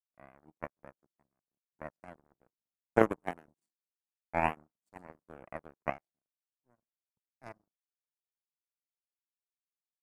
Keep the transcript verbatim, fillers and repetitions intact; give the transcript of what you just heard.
Uh, we talked about this in the last night a little bit. Codependence on some of the other platforms. Yeah. Um,